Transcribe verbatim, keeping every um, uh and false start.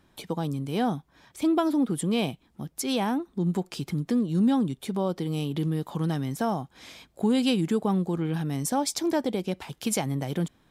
유튜버가 있는데요. 생방송 도중에 뭐 쯔양, 문복희 등등 유명 유튜버 등의 이름을 거론하면서 고액의 유료 광고를 하면서 시청자들에게 밝히지 않는다 이런